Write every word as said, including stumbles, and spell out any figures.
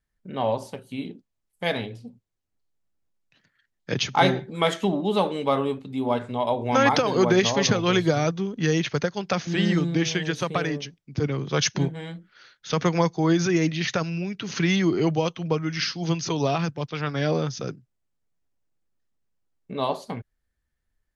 Nossa, que diferente. É tipo. Aí, mas tu usa algum barulho de white noise, alguma Não, máquina então, de eu white deixo o noise, alguma ventilador coisa assim? ligado, e aí, tipo, até quando tá frio, deixa ele Hum, só a sim. parede, entendeu? Só, tipo, Uhum. só pra alguma coisa, e aí diz que tá muito frio, eu boto um barulho de chuva no celular, boto na janela, sabe? Nossa.